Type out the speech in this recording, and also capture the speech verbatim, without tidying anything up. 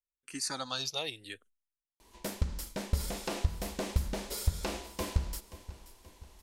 que isso era mais na Índia.